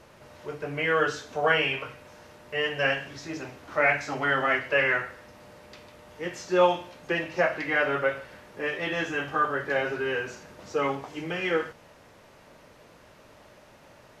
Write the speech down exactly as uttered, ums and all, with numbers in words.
with the mirror's frame, and that you see some cracks and wear right there. It's still been kept together, but it is imperfect as it is. So you may or